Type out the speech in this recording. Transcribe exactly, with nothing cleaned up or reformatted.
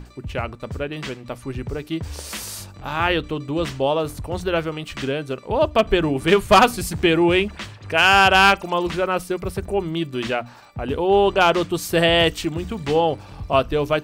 O Thiago tá por ali, a gente vai tentar fugir por aqui. Ah, eu tô duas bolas consideravelmente grandes. Opa, peru, veio fácil esse peru, hein? Caraca, o maluco já nasceu pra ser comido já. Ali, ô, garoto sete, muito bom. Ó, Theo vai